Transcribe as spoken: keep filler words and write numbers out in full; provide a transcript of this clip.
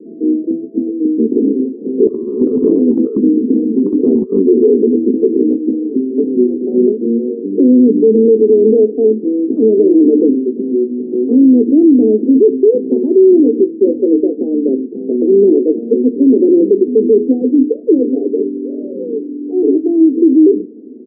Anladım, belki de siz daha dinlemek istiyorsunuz efendim. Onlar da sizi kaçırmadan önce bir şey beklerdi değil mi efendim? Ah ben sizi